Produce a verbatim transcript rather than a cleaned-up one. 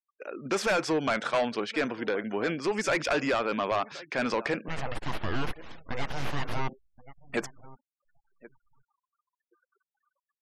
das wäre halt so mein Traum, so, ich gehe einfach wieder irgendwo hin, so wie es eigentlich all die Jahre immer war. Keine Sau kennt mich. Jetzt